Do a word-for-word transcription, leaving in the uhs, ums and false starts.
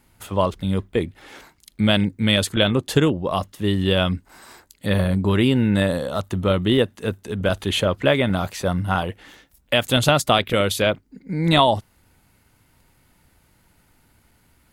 förvaltning är uppbyggd. Men, men jag skulle ändå tro att vi eh, går in, eh, att det bör bli ett, ett bättre köpläge än aktien här. Efter en sån här stark rörelse, ja,